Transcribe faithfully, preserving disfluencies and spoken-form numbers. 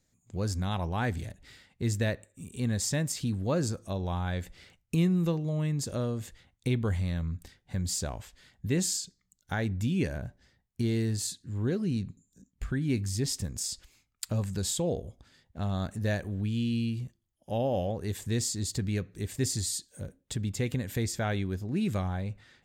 was not alive yet, is that in a sense he was alive in the loins of Abraham himself. This idea is really pre-existence of the soul, uh, that we all, if this is to be a, if this is uh, to be taken at face value with Levi,